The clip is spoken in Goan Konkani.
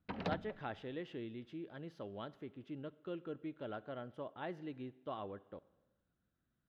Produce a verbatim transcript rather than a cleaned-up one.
ताचे खाशेले शैलीची आनी संवादफेकीची नक्कल करपी कलाकारांचो आयज लेगीत तो आवडटो.